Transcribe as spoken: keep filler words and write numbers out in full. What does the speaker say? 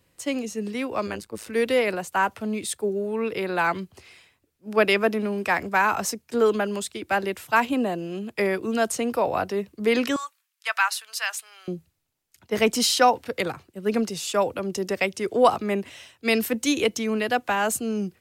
ting i sit liv, om man skulle flytte, eller starte på en ny skole, eller whatever det nogle gange var, og så gled man måske bare lidt fra hinanden, øh, uden at tænke over det, hvilket jeg bare synes er sådan, det er rigtig sjovt, eller jeg ved ikke, om det er sjovt, om det er det rigtige ord, men, men fordi, at de jo netop bare sådan